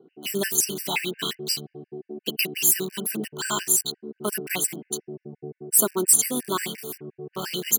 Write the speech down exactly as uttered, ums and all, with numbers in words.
to what seems very bad. It could be someone from the past or the present, someone still alive or who has